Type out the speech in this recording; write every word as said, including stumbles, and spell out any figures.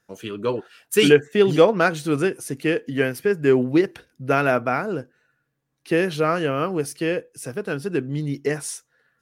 Son field goal. T'sais, le field goal, Marc, je veux dire, c'est qu'il y a une espèce de whip dans la balle que, genre, il y a un où est-ce que ça fait un espèce de mini S.